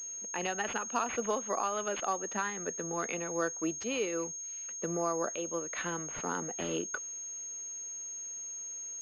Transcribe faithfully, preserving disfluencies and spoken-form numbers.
I know that's not possible for all of us all the time, but the more inner work we do, the more we're able to come from a